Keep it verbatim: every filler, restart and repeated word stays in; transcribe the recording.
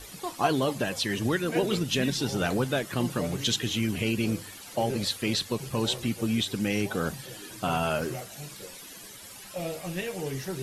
I love that series. Where did, what was the genesis of that? Where did that come from? Just because you hating all these Facebook posts people used to make, or... Uh...